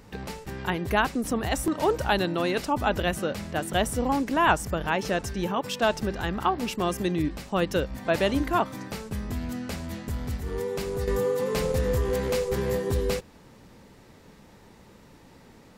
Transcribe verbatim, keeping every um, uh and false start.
Ein Garten zum Essen und eine neue Top-Adresse. Das Restaurant Glas bereichert die Hauptstadt mit einem Augenschmaus-Menü. Heute bei Berlin kocht.